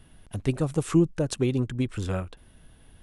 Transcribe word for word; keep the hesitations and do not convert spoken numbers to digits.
and think of the fruit that's waiting to be preserved.